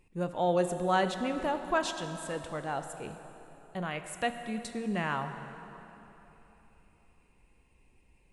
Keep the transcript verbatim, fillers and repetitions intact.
"You have always obliged me without question," said Twardowski, "and I expect you to now."